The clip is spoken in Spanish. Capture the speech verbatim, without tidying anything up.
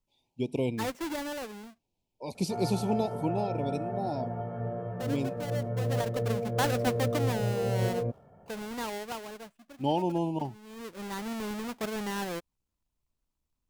y otro en... Ah, eso ya no lo vi. Oh, es que eso, eso fue, una, fue una reverenda... Pero eso fue después del arco principal, o sea, fue como... como una ova o algo así. No, no, no, no. El anime, no me acuerdo nada de eso.